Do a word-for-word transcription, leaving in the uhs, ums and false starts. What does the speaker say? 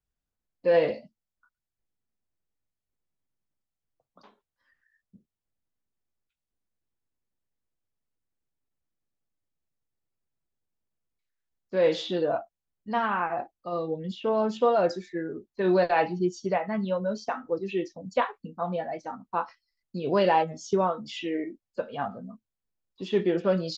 对。对，是的。那呃，我们说说了，就是对未来这些期待。那你有没有想过，就是从家庭方面来讲的话，你未来你希望你是怎么样的呢？就是比如说你